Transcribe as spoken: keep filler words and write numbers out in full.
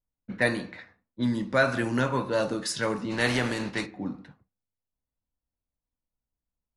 británica, y mi padre un abogado extraordinariamente culto.